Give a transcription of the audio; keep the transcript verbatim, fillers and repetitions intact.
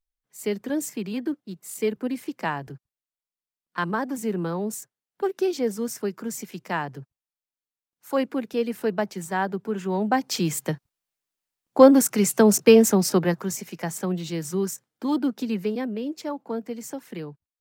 ser transferido e ser purificado. Amados irmãos, por que Jesus foi crucificado? Foi porque ele foi batizado por João Batista. Quando os cristãos pensam sobre a crucificação de Jesus, tudo o que lhe vem à mente é o quanto ele sofreu.